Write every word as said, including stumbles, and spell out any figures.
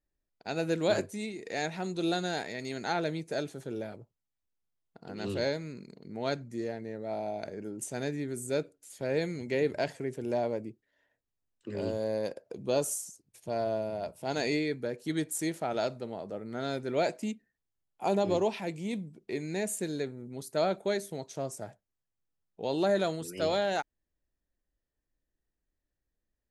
انا امم. دلوقتي يعني الحمد لله انا يعني من اعلى مئة الف في اللعبة. انا امم. فاهم مودي يعني بقى السنة دي بالذات، فاهم جايب اخري في اللعبة دي. امم. أه بس ف... فانا ايه بكيب سيف على قد ما اقدر ان انا دلوقتي انا امم. بروح اجيب الناس اللي مستواها كويس وماتشها سهل. والله لو جميل. مستواه